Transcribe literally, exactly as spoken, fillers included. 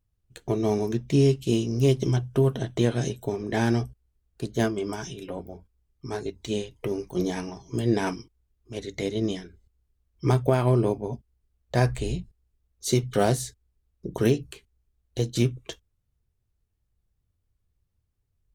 onongo gitye ki ngec matut atika i kom dano ki jami ma ilubo ma gitye tung kunyango me nam Mediterranean ma kwako lobo Turkey, Cyprus, Greek, Egypt.